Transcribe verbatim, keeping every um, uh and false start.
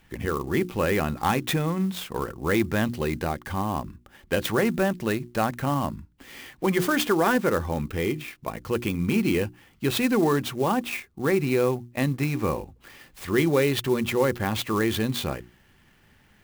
You can hear a replay on iTunes or at ray bentley dot com. That's ray bentley dot com. When you first arrive at our homepage, by clicking Media, you'll see the words Watch, Radio, and Devo. Three ways to enjoy Pastor Ray's insight.